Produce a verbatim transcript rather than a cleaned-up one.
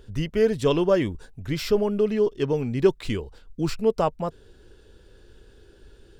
দ্বীপের জলবায়ু গ্রীষ্মমন্ডলীয় এবং নিরক্ষীয়, উষ্ণ তাপমাত্রার।